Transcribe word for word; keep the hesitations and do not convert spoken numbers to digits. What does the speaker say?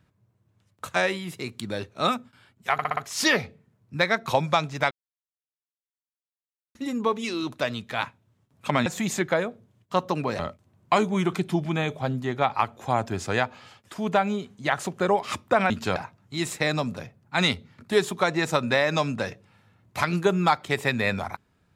카이 새끼들, 어? 역시 내가 건방지다. 틀린 법이 없다니까. 가만히 할 수 있을까요? 겉동보야. 어. 아이고, 이렇게 두 분의 관계가 악화돼서야 두 당이 약속대로 합당한 있죠. 이 새 놈들, 아니 되수까지 해서 내 놈들 당근마켓에 내놔라.